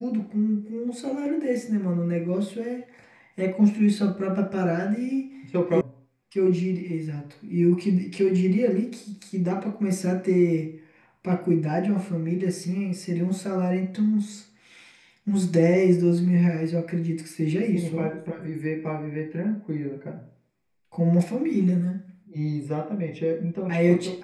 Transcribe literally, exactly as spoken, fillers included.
Tudo com, com um salário desse, né, mano? O negócio é, é construir sua própria parada e Seu próprio. que eu diria, exato. E o que, que eu diria ali que, que dá pra começar a ter, pra cuidar de uma família assim, seria um salário entre uns, uns dez doze mil reais, eu acredito que seja Sim, isso, ó. para viver, para viver tranquilo, cara. Com uma família, né? E exatamente. É, então, Aí tipo, eu, eu te, tô.